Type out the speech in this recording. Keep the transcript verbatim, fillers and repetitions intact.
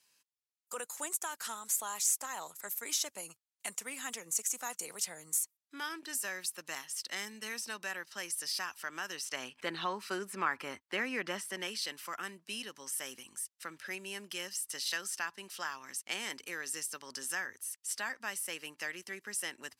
Go to quince.com slash style for free shipping and three sixty-five day returns. Mom deserves the best, and there's no better place to shop for Mother's Day than Whole Foods Market. They're your destination for unbeatable savings, from premium gifts to show-stopping flowers and irresistible desserts. Start by saving thirty-three percent with